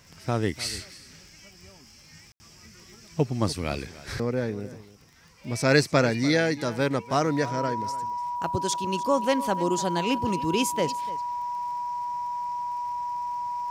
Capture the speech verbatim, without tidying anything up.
Θα δείξει. Όπου μας βγάλει. Ωραία είναι. Μας αρέσει παραλία, η ταβέρνα πάνω, μια χαρά είμαστε. Από το σκηνικό δεν θα μπορούσαν να λείπουν οι τουρίστες.